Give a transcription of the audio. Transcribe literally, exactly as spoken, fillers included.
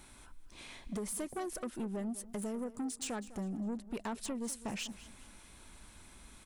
The sequence of events as I reconstruct them would be after this fashion.